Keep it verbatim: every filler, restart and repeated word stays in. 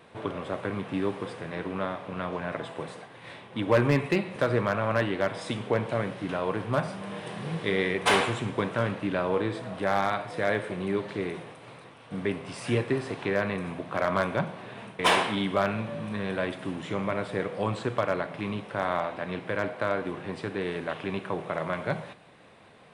pues nos ha permitido pues tener una, una buena respuesta. Igualmente, esta semana van a llegar cincuenta ventiladores más. Eh, de esos cincuenta ventiladores ya se ha definido que veintisiete se quedan en Bucaramanga eh, y van, eh, la distribución van a ser once para la clínica Daniel Peralta de urgencias de la clínica Bucaramanga.